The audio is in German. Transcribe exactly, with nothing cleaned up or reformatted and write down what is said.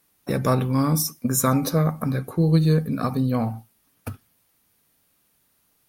er Baudouins Gesandter an der Kurie in Avignon.